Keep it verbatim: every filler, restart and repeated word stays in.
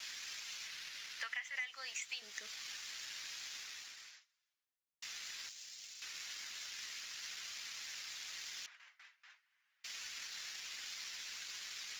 Toca hacer algo distinto.